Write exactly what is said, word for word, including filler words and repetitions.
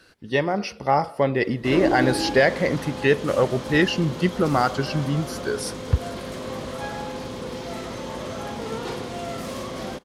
Jemand sprach von der Idee eines stärker integrierten europäischen diplomatischen Dienstes.